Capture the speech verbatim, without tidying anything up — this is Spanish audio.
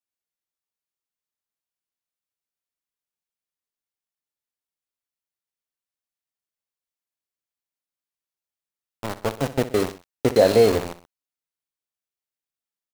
Cosas que te, que te alegren.